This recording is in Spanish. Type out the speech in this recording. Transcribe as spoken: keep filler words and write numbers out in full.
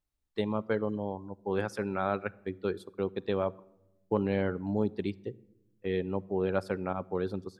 tema, pero no, no podés hacer nada al respecto de eso. Creo que te va a poner muy triste eh, no poder hacer nada por eso. Entonces